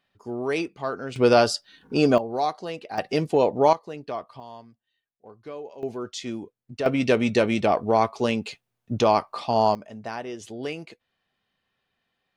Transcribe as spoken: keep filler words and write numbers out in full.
great partners with us. Email rocklink at info at rocklink dot com or go over to w w w dot rocklink dot com, and that is link